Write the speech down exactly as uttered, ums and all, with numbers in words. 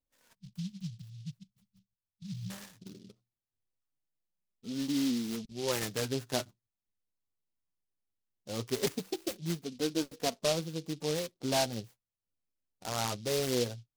Li- Bueno, entonces desca- ok. Listo, entonces descartados ese tipo de planes. A ver.